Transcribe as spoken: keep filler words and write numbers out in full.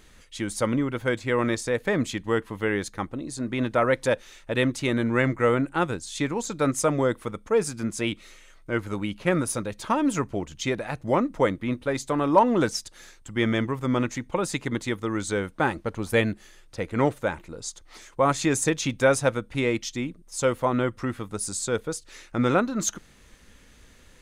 She was someone you would have heard here on S A F M. She'd worked for various companies and been a director at M T N and Remgro and others. She had also done some work for the presidency. Over the weekend, the Sunday Times reported she had at one point been placed on a long list to be a member of the Monetary Policy Committee of the Reserve Bank, but was then taken off that list. While she has said she does have a P H D, so far no proof of this has surfaced, and the London